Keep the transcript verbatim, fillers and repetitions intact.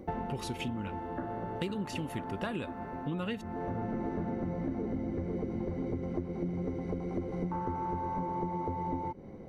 pour ce film-là. Et donc si on fait le total, on arrive...